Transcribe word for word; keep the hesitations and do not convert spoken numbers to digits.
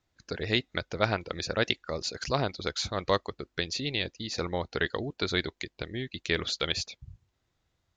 Heitmete vähendamise radikaalseks lahenduseks on pakutud bensiini- ja diiselmootoriga uute sõidukite müügi keelustamist.